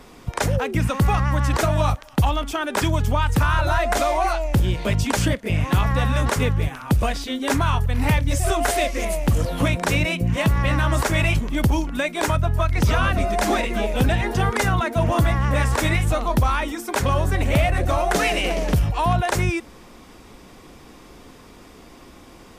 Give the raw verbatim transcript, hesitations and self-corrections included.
I gives a fuck what you throw up. All I'm trying to do is watch High Life blow up. Yeah. But you tripping off that loop dipping. I'll bust you in your mouth and have your soup sipping. Quick did it, yep, and I'ma spit it. You bootlegging motherfuckers, y'all need to quit it. Don't nothing turn me on like a woman that's fitted. So go buy you some clothes and head and go with it. All I need